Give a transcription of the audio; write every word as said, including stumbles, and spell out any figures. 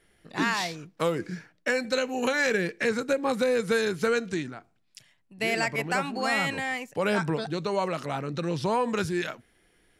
Ay. Oye, entre mujeres, ese tema se, se, se ventila. De la que están buenas. Por ejemplo, ah, yo te voy a hablar claro. Entre los hombres y